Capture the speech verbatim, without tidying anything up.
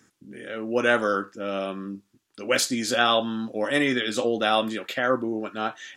whatever, um, the Westies album or any of his old albums, you know, Caribou and whatnot,